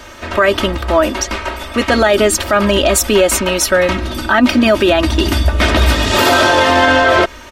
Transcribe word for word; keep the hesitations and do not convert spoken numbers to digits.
Breaking Point. With the latest from the S B S Newsroom, I'm Camille Bianchi.